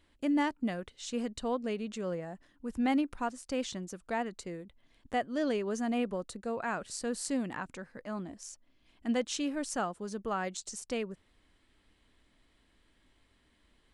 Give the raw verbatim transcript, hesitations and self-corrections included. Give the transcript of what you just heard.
In that note she had told Lady Julia, with many protestations of gratitude, that Lily was unable to go out so soon after her illness, and that she herself was obliged to stay with